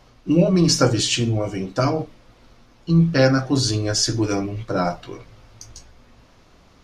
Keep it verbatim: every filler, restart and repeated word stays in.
Um homem está vestindo um avental? em pé na cozinha segurando um prato.